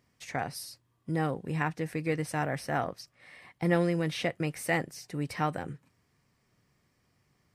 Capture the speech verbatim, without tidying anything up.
trust. No, we have to figure this out ourselves. And only when shit makes sense do we tell them.